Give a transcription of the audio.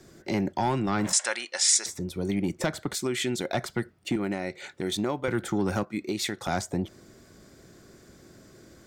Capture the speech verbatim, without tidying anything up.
and online study assistance. Whether you need textbook solutions or expert Q and A, there's no better tool to help you ace your class than